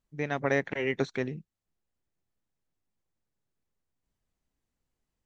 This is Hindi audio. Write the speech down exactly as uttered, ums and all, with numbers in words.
देना पड़ेगा क्रेडिट उसके लिए।